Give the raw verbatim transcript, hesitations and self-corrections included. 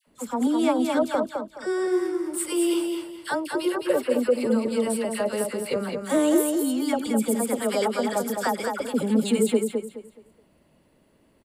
Tenía yo. Mm, sí, aunque hubiera preferido que no hubiera sacado ese tema. Ay, sí, la princesa se revela contra sus padres, pero no quiere ser.